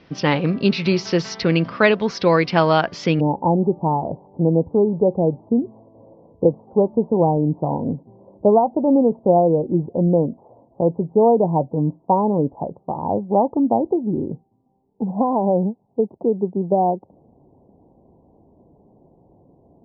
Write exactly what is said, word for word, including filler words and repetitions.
His name introduced us to an incredible storyteller, singer and guitarist from the three-decade since that swept us away in song. The love for them in Australia is immense, so it's a joy to have them finally take five. Welcome, both of you. Hi, it's good to be back.